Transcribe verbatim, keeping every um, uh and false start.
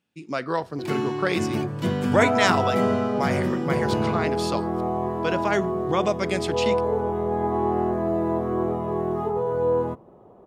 my girlfriend's gonna go crazy. Right now, like my hair, my hair's kind of soft, but if I rub up against her cheek,